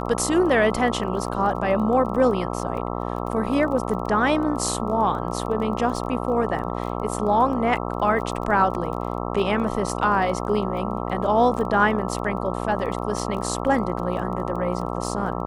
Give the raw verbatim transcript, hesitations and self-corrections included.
But soon their attention was caught by a more brilliant sight, for here was the diamond swan swimming just before them, its long neck arched proudly, the amethyst eyes gleaming, and all the diamond-sprinkled feathers glistening splendidly under the rays of the sun.